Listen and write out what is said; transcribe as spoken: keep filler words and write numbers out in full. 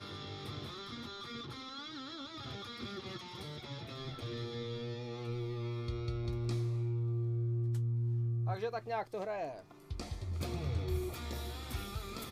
Takže tak nějak to hraje.